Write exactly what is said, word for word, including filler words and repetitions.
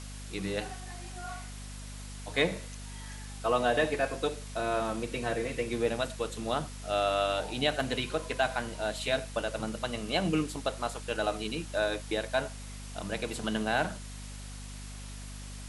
gitu ya. Oke, kalau nggak ada kita tutup uh, meeting hari ini. Thank you very much buat semua. Uh, ini akan di-record, kita akan uh, share kepada teman-teman yang yang belum sempat masuk ke dalam ini, uh, biarkan uh, mereka bisa mendengar.